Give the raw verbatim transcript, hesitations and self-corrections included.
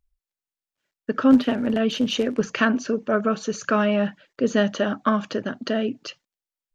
The content relationship was cancelled by Rossiyskaya Gazeta after that date.